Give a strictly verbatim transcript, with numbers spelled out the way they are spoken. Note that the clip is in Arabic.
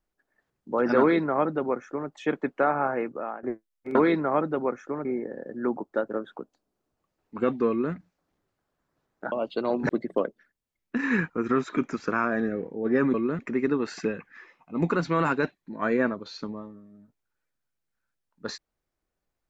باي ذا انا واي النهارده برشلونه التيشيرت بتاعها هيبقى عليه. واي النهارده برشلونه اللوجو بتاع ترافيس سكوت. بجد والله. اه عشان هم سبوتيفاي. ترافيس سكوت بصراحه يعني هو جامد والله كده كده، بس انا ممكن اسمع له حاجات معينه بس ما بس